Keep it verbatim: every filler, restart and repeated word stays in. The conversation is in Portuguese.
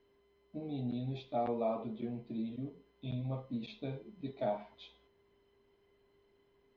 Um menino está ao lado de um trilho em uma pista de kart.